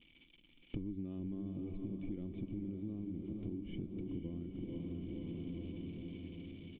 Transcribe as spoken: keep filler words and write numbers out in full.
To známá a vlastně otvírám se tomu neznámý. A to už je taková jako...